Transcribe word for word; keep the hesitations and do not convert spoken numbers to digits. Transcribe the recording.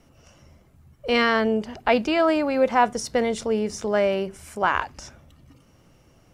And ideally we would have the spinach leaves lay flat.